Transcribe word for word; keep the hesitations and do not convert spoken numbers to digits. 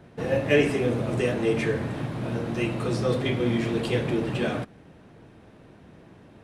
Anything of, of that nature, because uh, those people usually can't do the job.